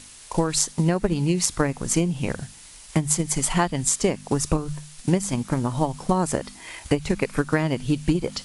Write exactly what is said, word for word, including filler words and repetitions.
Course, nobody knew Sprague was in here, and since his hat and stick was both missing from the hall closet, they took it for granted he'd beat it.